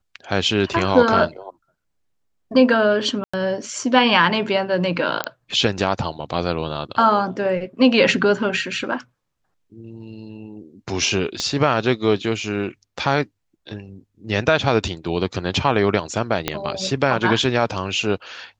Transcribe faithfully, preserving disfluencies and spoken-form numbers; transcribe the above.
还是挺好看的。那个什么西班牙那边的那个，圣家堂嘛，巴塞罗那的。嗯，对，那个也是哥特式是吧？嗯，不是，西班牙这个就是它，嗯，年代差的挺多的，可能差了有两三百年吧。哦，西班牙这个好吧，圣家堂是